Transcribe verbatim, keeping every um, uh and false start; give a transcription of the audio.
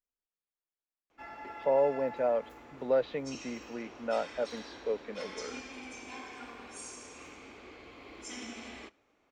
Paul went out, blushing deeply, not having spoken a word.